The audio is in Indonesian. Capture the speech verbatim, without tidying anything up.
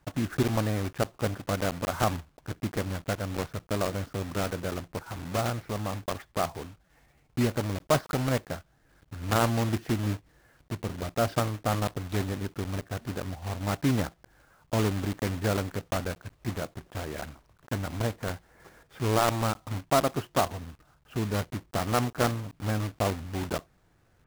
Tapi firman yang diucapkan kepada Abraham ketika menyatakan bahwa setelah orang Israel berada dalam perhambaan selama empat ratus tahun, ia akan melepaskan mereka. Namun di sini, di perbatasan tanah perjanjian itu, mereka tidak menghormatinya oleh memberikan jalan kepada ketidakpercayaan. Karena mereka selama empat ratus tahun sudah ditanamkan mental budak.